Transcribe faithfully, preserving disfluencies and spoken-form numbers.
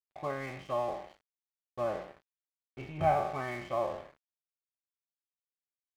Clarion Salt, but if you have Clarion Salt,